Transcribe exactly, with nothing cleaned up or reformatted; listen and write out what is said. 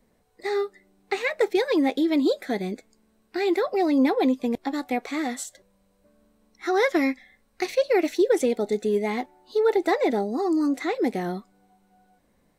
No, I had the feeling that even he couldn't. I don't really know anything about their past. However, I figured if he was able to do that, he would have done it a long, long time ago.